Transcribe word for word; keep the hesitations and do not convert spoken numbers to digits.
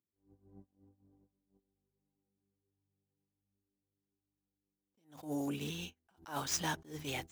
Den rolige og afslappede vejrtrækning